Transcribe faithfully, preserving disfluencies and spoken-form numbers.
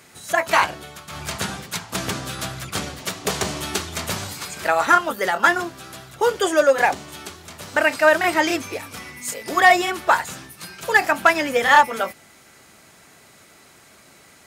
sacar. Si trabajamos de la mano, juntos lo logramos. Barranca Bermeja limpia, segura y en paz. Una campaña liderada por la